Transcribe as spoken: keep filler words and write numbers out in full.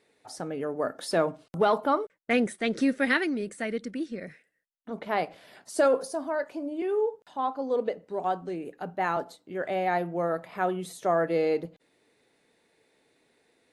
some of your work. So welcome. Thanks. Thank you for having me. Excited to be here. Okay. So Sahar, can you talk a little bit broadly about your A I work, how you started?